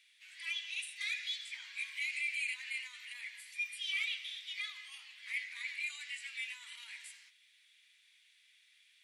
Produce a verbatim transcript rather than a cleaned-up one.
Kindness and nature. Integrity run in our blood. Sincerity in our work. And patriotism in our hearts.